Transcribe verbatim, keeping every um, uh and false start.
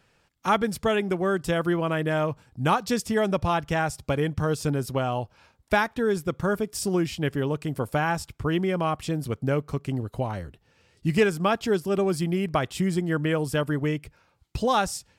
I've been spreading the word to everyone I know, not just here on the podcast, but in person as well. Factor is the perfect solution if you're looking for fast, premium options with no cooking required. You get as much or as little as you need by choosing your meals every week. Plus,